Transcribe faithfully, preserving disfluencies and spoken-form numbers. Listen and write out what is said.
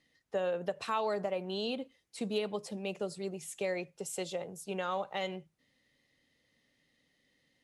the the power that I need to be able to make those really scary decisions, you know? And